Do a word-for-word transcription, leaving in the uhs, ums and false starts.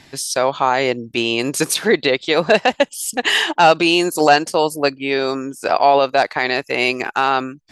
is so high in beans. It's ridiculous. Uh, beans, lentils, legumes, all of that kind of thing. Um,